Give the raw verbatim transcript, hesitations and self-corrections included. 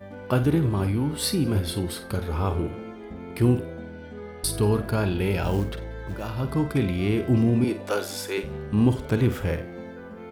कदरे मायूसी महसूस कर रहा हूँ, क्यों स्टोर का लेआउट ग्राहकों के लिए उमूमी तर्ज से मुख्तलिफ है।